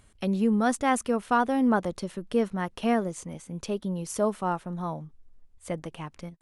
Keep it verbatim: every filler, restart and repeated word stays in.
and you must ask your father and mother to forgive my carelessness in taking you so far from home," said the captain.